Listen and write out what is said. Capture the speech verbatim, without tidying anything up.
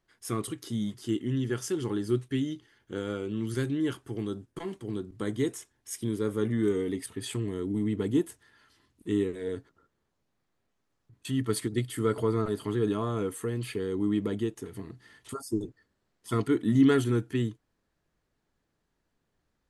C'est un truc qui, qui est universel, genre les autres pays euh, nous admirent pour notre pain, pour notre baguette, ce qui nous a valu euh, l'expression euh, oui oui baguette. Et euh, puis parce que dès que tu vas croiser un étranger, il va dire ah, euh, French, euh, oui oui baguette. Enfin, tu vois, c'est c'est un peu l'image de notre pays.